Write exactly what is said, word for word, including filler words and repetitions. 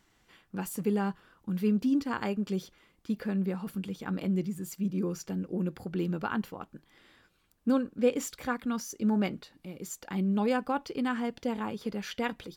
Was will er und wem dient er eigentlich? Die können wir hoffentlich am Ende dieses Videos dann ohne Probleme beantworten. Nun, wer ist Kragnos im Moment? Er ist ein neuer Gott innerhalb der Reiche der Sterblichen.